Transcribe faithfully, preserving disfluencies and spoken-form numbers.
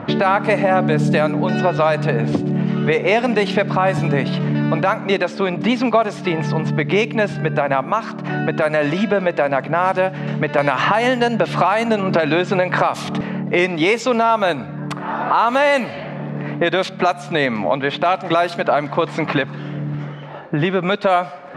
starke Herr bist, der an unserer Seite ist. Wir ehren dich, wir preisen dich und danken dir, dass du in diesem Gottesdienst uns begegnest mit deiner Macht, mit deiner Liebe, mit deiner Gnade, mit deiner heilenden, befreienden und erlösenden Kraft. In Jesu Namen. Amen. Ihr dürft Platz nehmen und wir starten gleich mit einem kurzen Clip. Liebe Mütter,